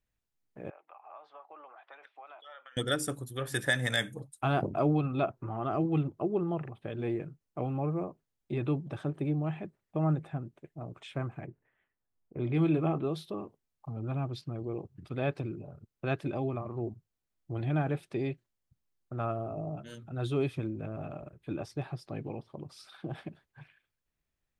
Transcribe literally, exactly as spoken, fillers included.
خلاص بقى كله محترف ولا المدرسة كنت بروح تاني هناك برضه. انا اول لا ما هو انا اول اول مره فعليا اول مره يا دوب دخلت جيم واحد طبعا اتهمت انا ما كنتش فاهم حاجه. الجيم اللي بعده يا اسطى كنا بنلعب سنايبرات طلعت ال... طلعت الاول على الروم. ومن هنا عرفت ايه انا مم. انا ذوقي في ال... في الاسلحه سنايبرات خلاص.